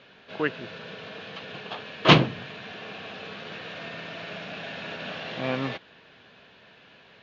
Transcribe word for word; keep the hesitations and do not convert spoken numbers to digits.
quickie. And